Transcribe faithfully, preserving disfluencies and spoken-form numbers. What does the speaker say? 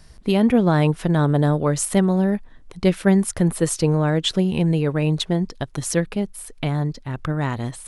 The underlying phenomena were similar, the difference consisting largely in the arrangement of the circuits and apparatus.